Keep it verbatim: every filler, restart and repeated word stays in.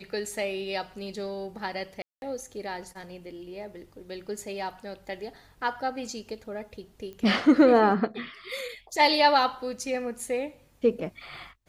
बिल्कुल सही। अपनी जो भारत है उसकी राजधानी दिल्ली है। बिल्कुल बिल्कुल सही आपने उत्तर दिया। आपका भी जी के थोड़ा ठीक ठीक है। हाँ, चलिए अब आप पूछिए मुझसे। ठीक है।